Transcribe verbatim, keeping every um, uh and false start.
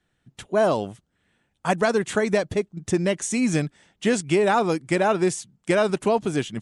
twelve, I'd rather trade that pick to next season. Just get out of the get out of this get out of the twelve position.